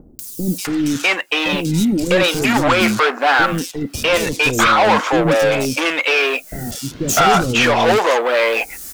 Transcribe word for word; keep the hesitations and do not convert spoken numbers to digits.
in a in a in a new way for them, in a powerful way, in a uh, Jehovah way,